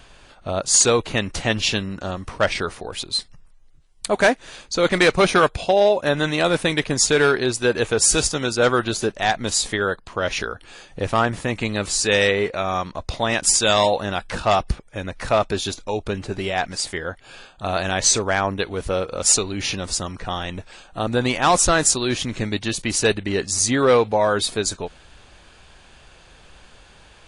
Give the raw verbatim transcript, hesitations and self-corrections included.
uh, so can tension um, pressure forces. Okay, so it can be a push or a pull, and then the other thing to consider is that if a system is ever just at atmospheric pressure, if I'm thinking of, say, um, a plant cell in a cup, and the cup is just open to the atmosphere, uh, and I surround it with a, a solution of some kind, um, then the outside solution can be just be said to be at zero bars physical.